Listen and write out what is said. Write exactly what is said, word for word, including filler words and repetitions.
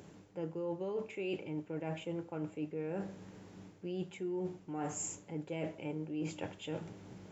the global trade and production configure, we too must adapt and restructure.